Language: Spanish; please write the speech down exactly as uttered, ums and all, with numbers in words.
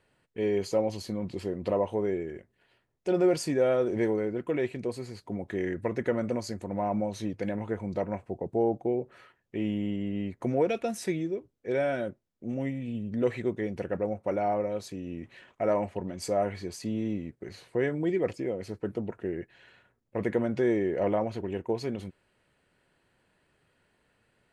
Eh, estábamos haciendo entonces, un trabajo de, de la universidad, digo, de- del colegio, entonces es como que prácticamente nos informábamos y teníamos que juntarnos poco a poco. Y como era tan seguido, era muy lógico que intercambiamos palabras y hablábamos por mensajes y así. Y pues fue muy divertido ese aspecto porque prácticamente hablábamos de cualquier cosa y nos